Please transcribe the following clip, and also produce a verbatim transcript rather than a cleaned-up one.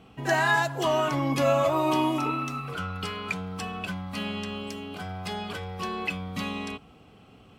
That one go.